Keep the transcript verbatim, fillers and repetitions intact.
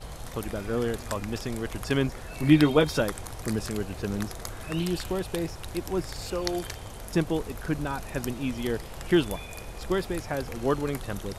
I told you about it earlier. It's called Missing Richard Simmons. We needed a website for Missing Richard Simmons, and we used Squarespace. It was so simple. It could not have been easier. Here's why. Squarespace has award-winning templates